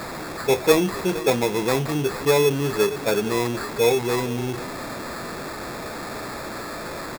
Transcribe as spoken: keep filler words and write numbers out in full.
The same system of arranging the scale of music by the name Sol Re Mi.